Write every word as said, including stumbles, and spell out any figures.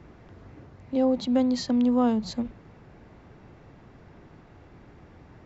я у тебя не сомневаются